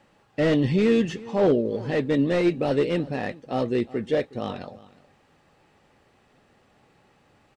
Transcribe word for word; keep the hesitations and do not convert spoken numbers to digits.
and huge hole had been made by the impact of the projectile.